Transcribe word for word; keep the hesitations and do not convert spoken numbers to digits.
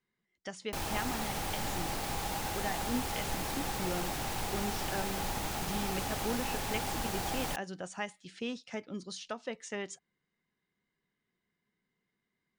Dass wir permanent essen oder ins Essen zuführen und, ähm, die metabolische Flexibilität, also das heißt die Fähigkeit unseres Stoffwechsels